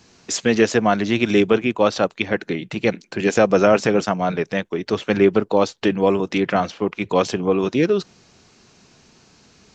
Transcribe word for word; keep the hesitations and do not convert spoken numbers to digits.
इसमें जैसे मान लीजिए कि लेबर की कॉस्ट आपकी हट गई, ठीक है, तो जैसे आप बाजार से अगर सामान लेते हैं कोई, तो उसमें लेबर कॉस्ट इन्वॉल्व होती है, ट्रांसपोर्ट की कॉस्ट इन्वॉल्व होती है, तो